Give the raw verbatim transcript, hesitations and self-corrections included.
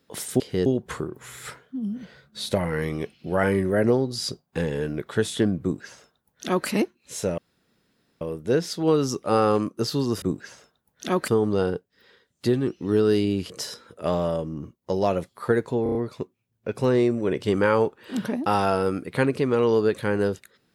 Foolproof, mm-hmm. starring Ryan Reynolds and Christian Booth. Okay. So, so this was um this was a Booth okay. film that didn't really um a lot of critical acclaim when it came out. Okay. Um, it kind of came out a little bit kind of